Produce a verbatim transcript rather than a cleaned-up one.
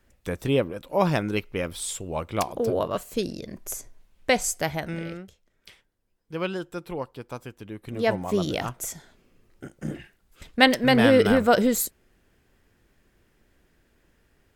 Det är trevligt. Och Henrik blev så glad. Åh, vad fint. Bästa Henrik. Mm. Det var lite tråkigt att inte du kunde jag komma. Jag vet. Men, men, men hur... hur, hur, hur